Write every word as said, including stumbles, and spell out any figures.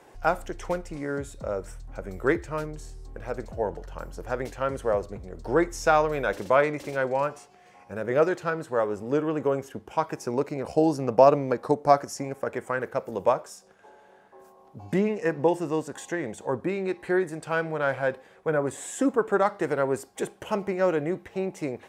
After twenty years of having great times and having horrible times, of having times where I was making a great salary and I could buy anything I want, and having other times where I was literally going through pockets and looking at holes in the bottom of my coat pocket, seeing if I could find a couple of bucks, being at both of those extremes, or being at periods in time when I had, when I was super productive and I was just pumping out a new painting